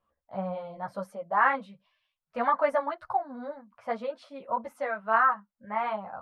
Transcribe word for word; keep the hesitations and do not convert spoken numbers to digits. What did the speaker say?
é, na sociedade, tem uma coisa muito comum, que se a gente observar, né,